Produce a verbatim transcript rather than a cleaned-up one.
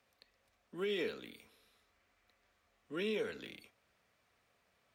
Really, really.